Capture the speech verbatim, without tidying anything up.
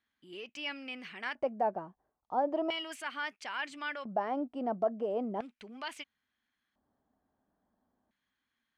ಎ.ಟಿ.ಎಂ.ನಿಂದ ಹಣ ತೆಗ್ದಾಗ ಅದ್ರ ಮೇಲೂ ಸಹ ಚಾರ್ಜ್ ಮಾಡೋ ಬ್ಯಾಂಕಿನ ಬಗ್ಗೆ ನಂಗ್ ತುಂಬಾ ಸಿಟ್